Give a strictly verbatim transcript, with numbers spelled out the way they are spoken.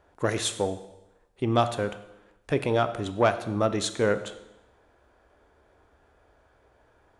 "Graceful," he muttered, picking up his wet and muddy skirt.